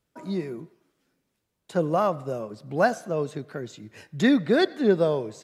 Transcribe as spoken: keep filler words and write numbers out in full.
you to love those, bless those who curse you, do good to those